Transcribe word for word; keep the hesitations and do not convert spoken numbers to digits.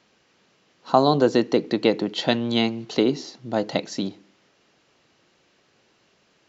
how long does it take to get to Cheng Yan Place by taxi